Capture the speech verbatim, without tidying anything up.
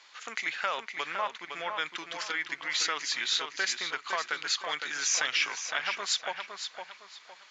Definitely help, but not with more than two to three degrees Celsius, so testing the cart at this point is essential. I haven't spotted